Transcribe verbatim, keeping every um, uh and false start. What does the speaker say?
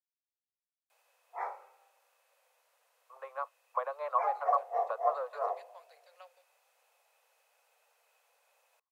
Ninh Năm, mày đã nghe nói về Thăng Long Phủ Trấn bao giờ chưa? Biết Hoàng Thành Thăng Long không?